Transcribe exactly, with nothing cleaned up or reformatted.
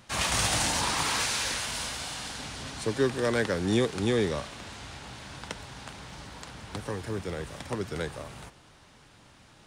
食欲がないから匂い、匂いが中身食べてないか食べてないか